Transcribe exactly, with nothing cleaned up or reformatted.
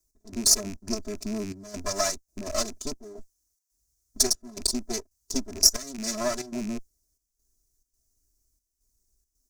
do some good for the community, man. But like, you know, other people just want to keep it, keep it the same, man. All they want to